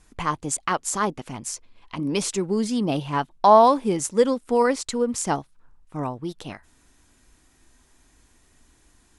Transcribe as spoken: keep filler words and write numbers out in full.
path is outside the fence, and Mister Woozy may have all his little forest to himself, for all we care.